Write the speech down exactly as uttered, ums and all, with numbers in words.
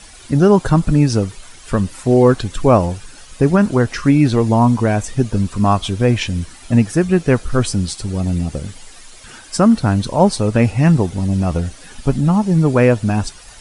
In little companies of from four to twelve, they went where trees or long grass hid them from observation, and exhibited their persons to one another. Sometimes also they handled one another, but not in the way of masked